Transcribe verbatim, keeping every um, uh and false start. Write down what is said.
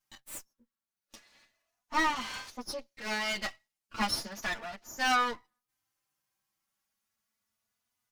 Ah, such a good question to start with. So,